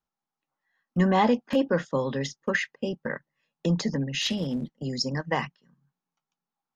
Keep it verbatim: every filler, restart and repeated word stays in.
Pneumatic paper folders push paper into the machine using a vacuum.